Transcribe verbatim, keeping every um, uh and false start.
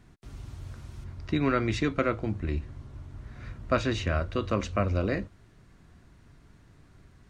Tinc una missió per a complir: passejar tots els pardalets